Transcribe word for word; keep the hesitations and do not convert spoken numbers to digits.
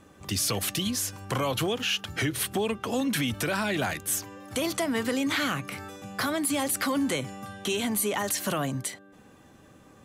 Die Softies, Bratwurst, Hüpfburg und weitere Highlights. Delta Möbel in Haag. Kommen Sie als Kunde, gehen Sie als Freund.